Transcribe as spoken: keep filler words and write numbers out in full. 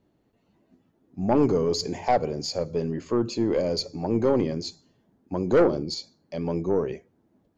Mungo's inhabitants have been referred to as Mungonians, Mungoans, and Mungori.